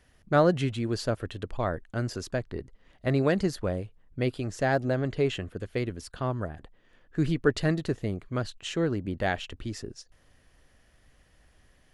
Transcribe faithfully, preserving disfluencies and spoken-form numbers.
Malagigi was suffered to depart, unsuspected, and he went his way, making sad lamentation for the fate of his comrade, who he pretended to think must surely be dashed to pieces.